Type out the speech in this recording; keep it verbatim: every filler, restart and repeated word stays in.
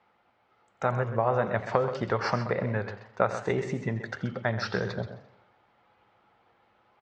Damit war sein Erfolg jedoch schon beendet, da Stacey den Betrieb einstellte.